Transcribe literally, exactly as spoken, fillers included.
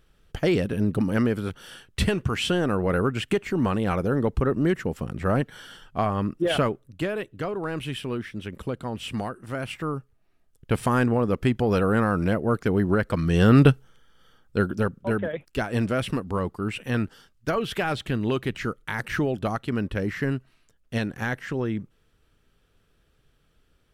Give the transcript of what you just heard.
pay it. And I mean, if it's ten percent or whatever, just get your money out of there and go put it in mutual funds, right? Um, yeah. So get it. Go to Ramsey Solutions and click on SmartVestor to find one of the people that are in our network that we recommend. They're they're they're okay. got investment brokers, and those guys can look at your actual documentation and actually